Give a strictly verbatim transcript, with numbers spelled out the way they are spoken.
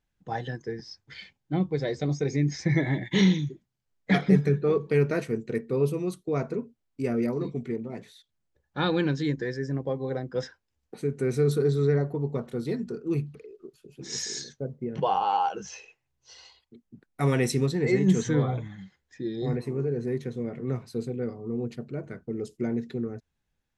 Baila, entonces, ush, no, pues ahí están los trescientos. Ah, entre todo, pero Tacho, entre todos somos cuatro y había uno Sí. cumpliendo años. Ah, bueno, sí, entonces ese no pagó gran cosa. Pues entonces eso, eso era como cuatrocientos. Uy, pero eso, eso- eso es cantidad. Parce. Amanecimos en ese dichoso Eso. bar. Sí. Amanecimos en ese dichoso bar. No, eso se le va a uno mucha plata con los planes que uno hace.